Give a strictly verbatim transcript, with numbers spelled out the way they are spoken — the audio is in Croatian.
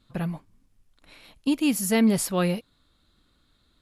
Idi iz zemlje svoje